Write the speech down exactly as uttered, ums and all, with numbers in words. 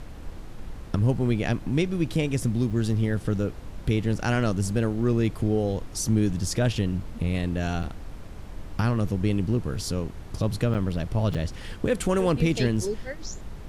I'm hoping we get, maybe we can get some bloopers in here for the patrons. I don't know. This has been a really cool, smooth discussion, and uh, I don't know if there'll be any bloopers. So, Club Scum members, I apologize. We have twenty-one patrons. Bloopers?